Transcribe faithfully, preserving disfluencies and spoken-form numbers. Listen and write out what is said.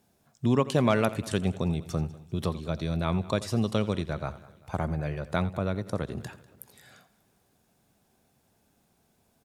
누렇게 말라 비틀어진 꽃잎은 누더기가 되어 나뭇가지에서 너덜거리다가 바람에 날려 땅바닥에 떨어진다.